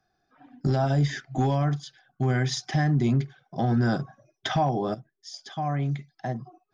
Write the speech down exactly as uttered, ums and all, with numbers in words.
Lifeguards were standing on a tower staring at